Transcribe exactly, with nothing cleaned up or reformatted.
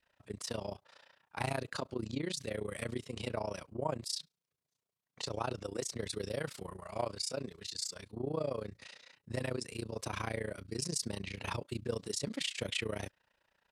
until I had a couple of years there where everything hit all at once, which a lot of the listeners were there for, where all of a sudden it was just like, whoa. And then I was able to hire a business manager to help me build this infrastructure where I